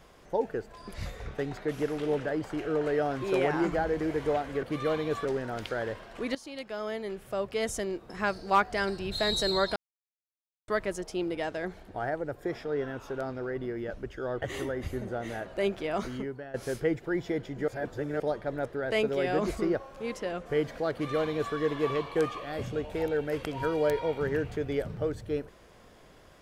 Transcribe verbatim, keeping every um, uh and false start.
focused, things could get a little dicey early on. So yeah. What do you got to do to go out and get keep joining us for a win on Friday? We just need to go in and focus and have lockdown defense and work on work as a team together. Well, I haven't officially announced it on the radio yet, but your congratulations on that. Thank you. You bet. So, Paige, appreciate you singing up coming up the rest Thank of the you. way. Good to see you. You too. Paige Clucky joining us. We're going to get head coach Ashley Kaler making her way over here to the post game.